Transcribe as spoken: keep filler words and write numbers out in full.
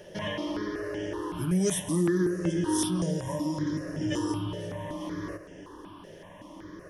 and whispers so hard.